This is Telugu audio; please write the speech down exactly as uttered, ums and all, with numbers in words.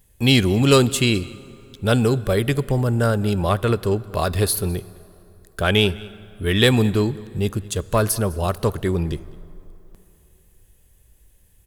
నీ రూములోంచి నన్ను బయటకు పొమ్మన్న నీ మాటలతో బాధేస్తుంది, కానీ వెళ్ళే ముందు నీకు చెప్పాల్సిన వార్తొకటి ఉంది.